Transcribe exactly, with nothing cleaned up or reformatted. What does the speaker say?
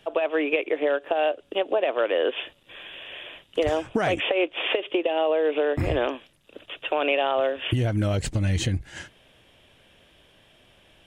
however you get your hair cut, whatever it is. You know, right. Like say it's fifty dollars or, you know, it's twenty dollars. You have no explanation.